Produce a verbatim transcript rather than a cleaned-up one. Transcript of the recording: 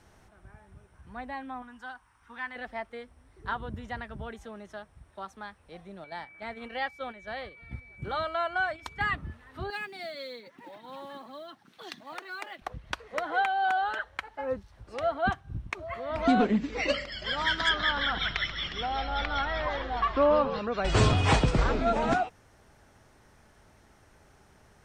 मैदानमा हुनुहुन्छ फुगाने र फ्याते। अब दुईजनाको बडी सो हुनेछ फर्स्टमा हेरिदिनु होला, त्यहाँदेखि ऱ्याप सो हुनेछ है। ल ल ल स्टार्ट। फुगाने ओहो अरे अरे ओहो ओहो ओहो ल ल ल ल ल ल है। सो हाम्रो भाइको